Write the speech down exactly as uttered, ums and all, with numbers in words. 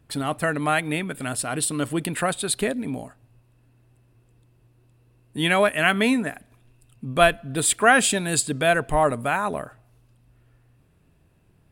And I'll turn to Mike Nemeth and I say, I just don't know if we can trust this kid anymore. You know what? And I mean that. But discretion is the better part of valor.